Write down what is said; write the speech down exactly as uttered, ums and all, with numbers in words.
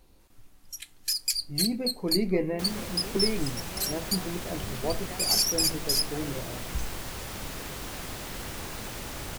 Liebe Kolleginnen und Kollegen, lassen Sie mich ein paar Worte zur aktuellen Situation sagen.